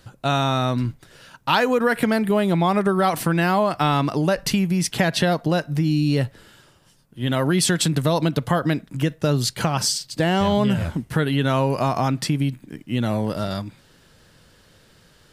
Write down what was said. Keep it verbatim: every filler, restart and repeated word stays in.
Um, I would recommend going a monitor route for now. Um, let T Vs catch up. Let the, you know, research and development department get those costs down. Yeah, yeah. Pretty, you know, uh, on T V, you know, um,